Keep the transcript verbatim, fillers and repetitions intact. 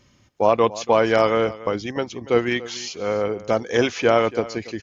war dort zwei Jahre bei Siemens unterwegs, äh, dann elf Jahre tatsächlich